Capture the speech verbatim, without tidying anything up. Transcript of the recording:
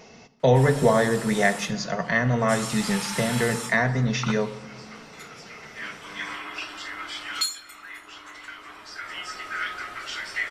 All required reactions are analyzed using standard ab initio